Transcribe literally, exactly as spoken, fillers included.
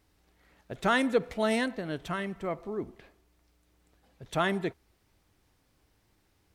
A time to plant and a time to uproot. A time to